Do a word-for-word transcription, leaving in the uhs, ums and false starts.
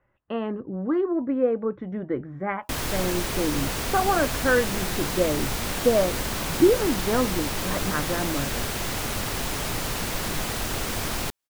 and we will be able to do the exact same thing. So I want to encourage you today that be resilient like my grandmother.